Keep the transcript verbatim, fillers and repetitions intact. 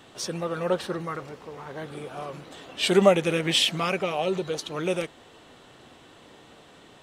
ಸಿನಿಮಾಗಳು ನೋಡೋಕ್ಕೆ ಶುರು ಮಾಡಬೇಕು. ಹಾಗಾಗಿ ಶುರು ಮಾಡಿದ್ದಾರೆ. ವಿಶ್ ಮಾರ್ಗ ಆಲ್ ದಿ ಬೆಸ್ಟ್, ಒಳ್ಳೆಯದಾಗಿ